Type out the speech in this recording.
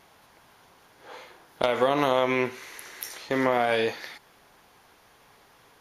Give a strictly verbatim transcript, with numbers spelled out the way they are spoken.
Hi everyone, um, here are my